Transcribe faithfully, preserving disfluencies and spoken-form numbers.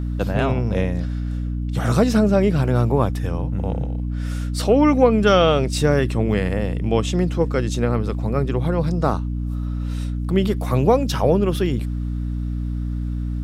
잖아요. 음, 네. 여러 가지 상상이 가능한 것 같아요. 음. 어, 서울광장 지하의 경우에 뭐 시민 투어까지 진행하면서 관광지로 활용한다. 그럼 이게 관광 자원으로서 이